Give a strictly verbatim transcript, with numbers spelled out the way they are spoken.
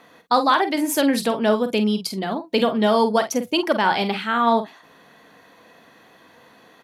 A lot of business owners don't know what they need to know. They don't know what to think about and how